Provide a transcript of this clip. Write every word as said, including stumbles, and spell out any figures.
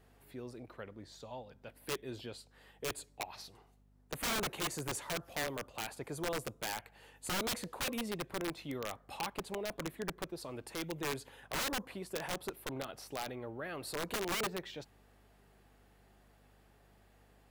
feels incredibly solid. That fit is just, it's awesome. The front of the case is this hard polymer plastic as well as the back, so that makes it quite easy to put into your uh, pockets and whatnot, but if you're to put this on the table, there's a rubber piece that helps it from not sliding around. So again, Logitech's just